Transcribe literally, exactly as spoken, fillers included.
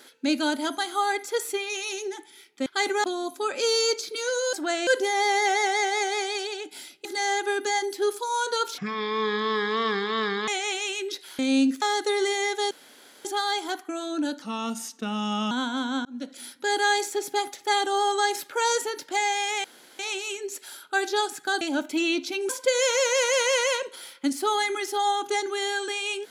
May God help my heart to sing, that I'd rather for each news way today. You've never been too fond of change. Think Father live as I have grown accustomed, but I suspect that all life's present pains are just God's way of teaching STEM, and so I'm resolved and willing